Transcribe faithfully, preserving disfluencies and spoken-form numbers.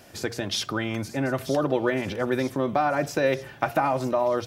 six inch screens in an affordable range, everything from about, I'd say, one thousand dollars